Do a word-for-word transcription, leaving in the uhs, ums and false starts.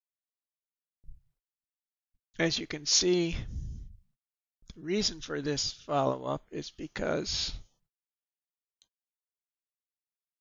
As you can see, the reason for this follow-up is because